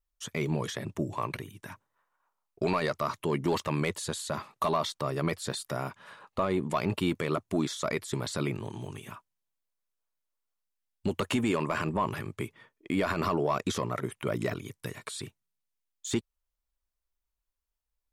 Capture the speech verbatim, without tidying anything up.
Se ei moiseen puuhaan riitä. Unaja tahtoo juosta metsässä, kalastaa ja metsästää, tai vain kiipeillä puissa etsimässä linnunmunia. Mutta Kivi on vähän vanhempi, ja hän haluaa isona ryhtyä jäljittäjäksi. Siksi